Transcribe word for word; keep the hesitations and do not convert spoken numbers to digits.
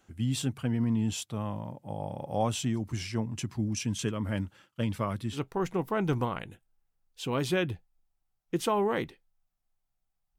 vicepremierminister og også i opposition til Putin, selvom han rent faktisk er a personal friend of mine. So I said, it's all right.